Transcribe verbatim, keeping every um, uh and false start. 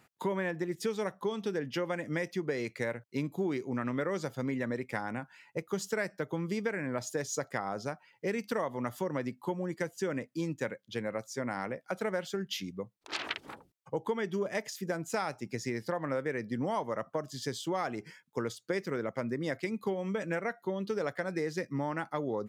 come nel delizioso racconto del giovane Matthew Baker, in cui una numerosa famiglia americana è costretta a convivere nella stessa casa e ritrova una forma di comunicazione intergenerazionale attraverso il cibo. O come due ex fidanzati che si ritrovano ad avere di nuovo rapporti sessuali con lo spettro della pandemia che incombe nel racconto della canadese Mona Awad.